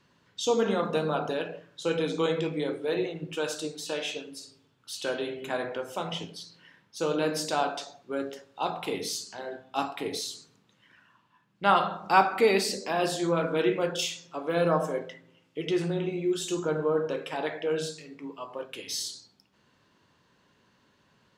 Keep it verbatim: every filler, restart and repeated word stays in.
So many of them are there, so it is going to be a very interesting sessions studying character functions. So let's start with uppercase and uppercase. Now uppercase, as you are very much aware of it, it is mainly used to convert the characters into uppercase.